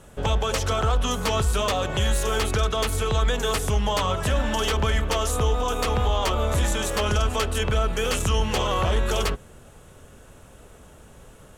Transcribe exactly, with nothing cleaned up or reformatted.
Бабочка радует глаза, одним своим взглядом свела меня с ума. Где моя борьба, снова туман. This is my life, от тебя без ума.